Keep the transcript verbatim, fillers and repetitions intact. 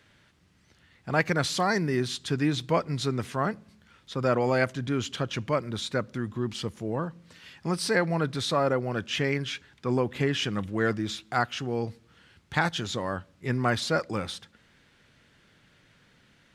And I can assign these to these buttons in the front so that all I have to do is touch a button to step through groups of four. And let's say I want to decide I want to change the location of where these actual patches are in my set list.